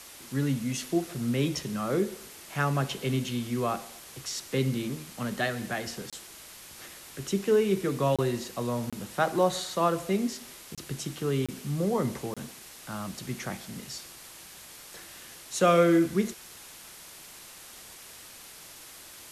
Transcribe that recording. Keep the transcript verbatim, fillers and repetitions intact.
really useful for me to know how much energy you are expending on a daily basis. Particularly if your goal is along the fat loss side of things, it's particularly more important um, to be tracking this. So with